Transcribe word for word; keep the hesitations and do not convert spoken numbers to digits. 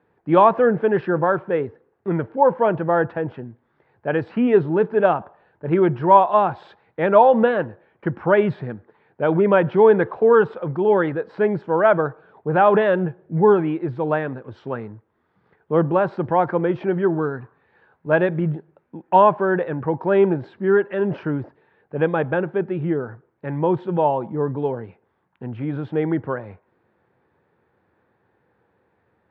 the author and finisher of our faith, in the forefront of our attention, that as He is lifted up, that He would draw us and all men to praise Him, that we might join the chorus of glory that sings forever, without end, worthy is the Lamb that was slain. Lord, bless the proclamation of Your word. Let it be offered and proclaimed in spirit and in truth, that it might benefit the hearer, and most of all, Your glory. In Jesus' name we pray.